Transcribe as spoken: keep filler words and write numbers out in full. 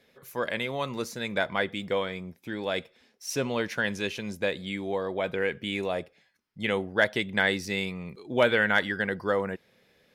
For anyone listening that might be going through like similar transitions that you were, whether it be like, you know, recognizing whether or not you're going to grow in a